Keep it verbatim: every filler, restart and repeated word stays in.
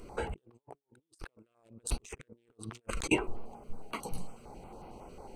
jak ogniska dla bezpośredniej rozgrzewki.